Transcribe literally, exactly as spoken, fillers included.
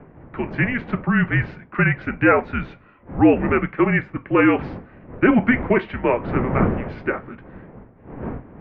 continues to prove his critics and doubters wrong. Remember, coming into the playoffs, there were big question marks over Matthew Stafford.